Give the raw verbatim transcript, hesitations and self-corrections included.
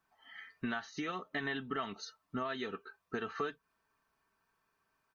Nació en el Bronx, Nueva York, pero fue